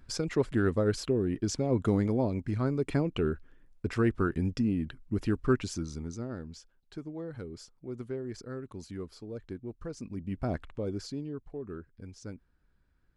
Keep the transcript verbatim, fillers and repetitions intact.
The central figure of our story is now going along behind the counter, a draper indeed, with your purchases in his arms, to the warehouse, where the various articles you have selected will presently be packed by the senior porter and sent